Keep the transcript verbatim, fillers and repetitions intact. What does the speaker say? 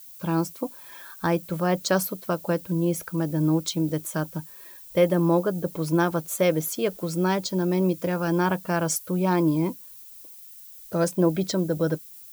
пространство, а и това е част от това, което ние искаме да научим децата. Те да могат да познават себе си. Ако знае, че на мен ми трябва една ръка разстояние, т.е. не обичам да бъда